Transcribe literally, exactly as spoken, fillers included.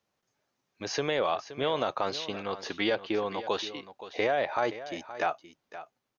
娘は妙な関心のつぶやきを残し、部屋へ入っていった。